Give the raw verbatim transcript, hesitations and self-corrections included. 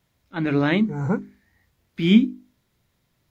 underline uh-huh. P